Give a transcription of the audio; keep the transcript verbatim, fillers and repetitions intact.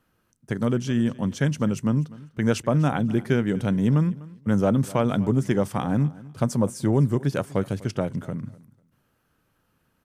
Technology und Change Management bringt er spannende Einblicke, wie Unternehmen und in seinem Fall ein Bundesliga-Verein Transformation wirklich erfolgreich gestalten können.